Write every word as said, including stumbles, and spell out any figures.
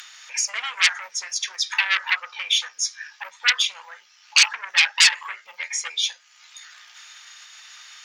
makes many references to his prior publications, unfortunately, often without adequate indexation.